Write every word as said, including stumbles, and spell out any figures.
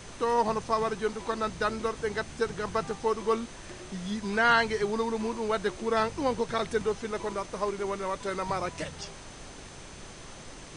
to hono fawara jonde ko nan dandorde gatte gabatte fodugol naange e wulawulo muɗum wadde courant ɗum on ko kalten do filla ko darta hawride wonde watta na mara kecce